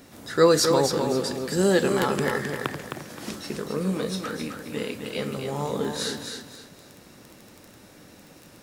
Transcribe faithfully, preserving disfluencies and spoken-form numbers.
It's really small, but it moves a good amount here. See, the room is pretty big, and the wall is